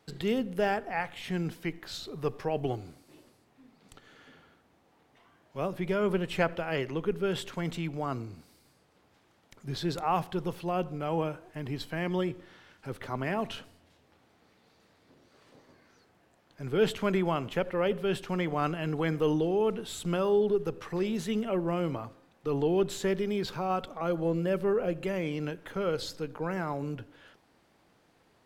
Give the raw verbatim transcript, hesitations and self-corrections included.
Did that action fix the problem? Well, if you go over to chapter eight, look at verse twenty-one. This is after the flood. Noah and his family have come out. And verse twenty-one, chapter eight, verse twenty-one, and when the Lord smelled the pleasing aroma, the Lord said in his heart, I will never again curse the ground